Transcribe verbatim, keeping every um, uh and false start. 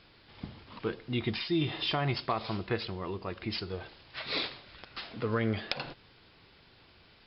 But you could see shiny spots on the piston where it looked like a piece of the the ring